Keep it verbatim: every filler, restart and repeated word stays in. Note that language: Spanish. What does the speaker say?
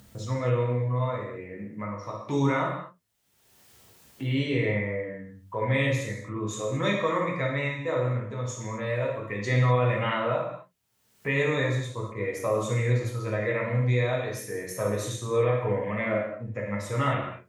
Pues número uno, eh, manufactura y eh, comercio incluso. No económicamente, ahora metemos su moneda porque el yen no vale nada, pero eso es porque Estados Unidos, después de la Guerra Mundial, este, estableció su dólar como moneda internacional.